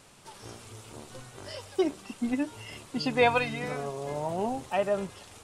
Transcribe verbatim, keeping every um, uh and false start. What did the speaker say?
You should be able to use no. items